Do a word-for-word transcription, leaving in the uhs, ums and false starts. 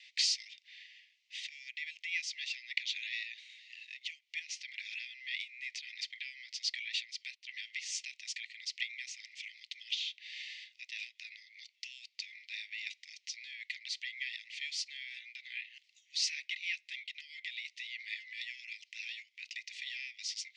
också. För det är väl det som jag känner kanske är det jobbigaste med det här. Även om jag är inne i träningsprogrammet så skulle det kännas bättre om jag visste att jag skulle kunna springa sen framåt mars. Att jag hade något, något datum där jag vet att nu kan du springa igen. För just nu är den här osäkerheten gnager lite i mig om jag gör allt det här jobbet lite förgäves och sen